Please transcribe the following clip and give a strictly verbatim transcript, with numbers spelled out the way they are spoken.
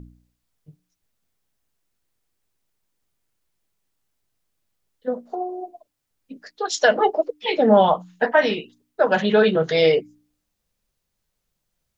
旅行行くとしたら、まあ、国内でも、やっぱり、人が広いので、